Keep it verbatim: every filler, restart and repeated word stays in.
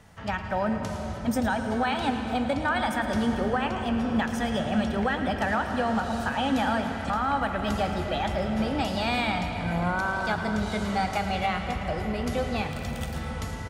Gạt rồi, em xin lỗi chủ quán, em em tính nói là sao tự nhiên chủ quán em đặt sơ ghẹ mà chủ quán để cà rốt vô mà không phải á nhà ơi. Đó, và rồi bây giờ chị vẽ thử miếng này nha. À. Cho tin trên camera cắt thử miếng trước nha.